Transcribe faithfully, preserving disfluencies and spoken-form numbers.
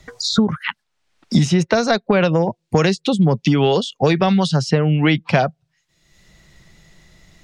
surjan. Y si estás de acuerdo, por estos motivos, hoy vamos a hacer un recap